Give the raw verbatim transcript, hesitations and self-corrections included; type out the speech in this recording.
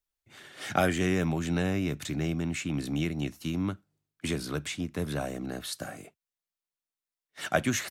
A že je možné je přinejmenším zmírnit tím, že zlepšíte vzájemné vztahy. Ať už